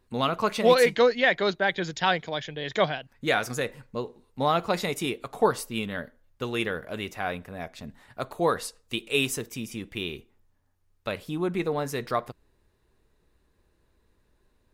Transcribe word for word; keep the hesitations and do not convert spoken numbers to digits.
Milano Collection well, AT. Well, it goes, yeah, it goes back to his Italian collection days. Go ahead. Yeah, I was going to say, Mil- Milano Collection AT, of course, the unit, the leader of the Italian collection. Of course, the ace of T two P. But he would be the ones that dropped the